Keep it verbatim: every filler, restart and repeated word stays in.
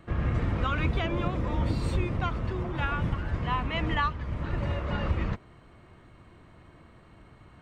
Dans le camion, on sue partout là, là, même là.